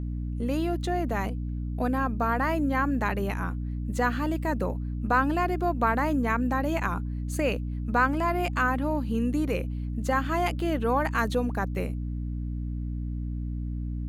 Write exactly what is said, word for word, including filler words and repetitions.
ᱞᱟᱹᱭ ᱚᱪᱚᱭᱮᱫᱟᱭ ᱚᱱᱟ ᱵᱟᱰᱟᱭ ᱧᱟᱢ ᱫᱟᱲᱮᱭᱟᱜᱼᱟ ᱡᱟᱦᱟᱸ ᱞᱮᱠᱟ ᱫᱚ ᱵᱟᱝᱞᱟ ᱨᱮᱵᱚ ᱵᱟᱰᱟᱭ ᱧᱟᱢ ᱫᱟᱲᱮᱭᱟᱜᱼᱟ ᱥᱮ ᱵᱟᱝᱞᱟ ᱨᱮ ᱟᱨᱦᱚᱸ ᱦᱤᱱᱫᱤ ᱨᱮ ᱡᱟᱦᱟᱸᱭᱟᱜ ᱜᱮ ᱨᱚᱲ ᱟᱸᱡᱚᱢ ᱠᱟᱛᱮ᱾